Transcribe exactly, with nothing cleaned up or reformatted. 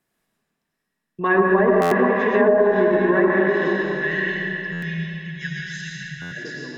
My wife reached out to me to write this.